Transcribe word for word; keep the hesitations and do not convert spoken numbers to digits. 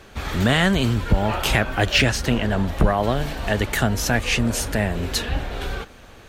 Man in ball cap adjusting an umbrella at a concession stand.